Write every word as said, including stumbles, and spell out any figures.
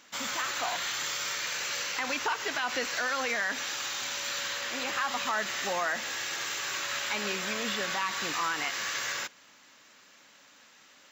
to tackle. And we talked about this earlier. When you have a hard floor and you use your vacuum on it,